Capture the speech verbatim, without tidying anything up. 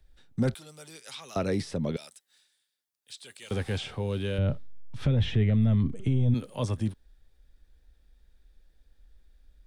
Mert különben ő halálra isze magát. És tök érdekes, hogy a feleségem nem, én az a típus,